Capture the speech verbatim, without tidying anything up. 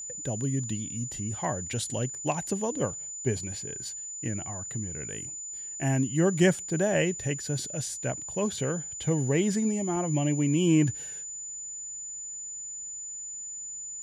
W D E T hard, just like lots of other businesses in our community. And your gift today takes us a step closer to raising the amount of money we need